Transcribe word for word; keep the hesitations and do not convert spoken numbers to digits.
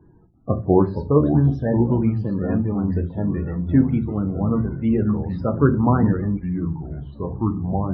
A force spokesman said police and ambulance attendant and two people in one of the vehicles suffered minor injuries.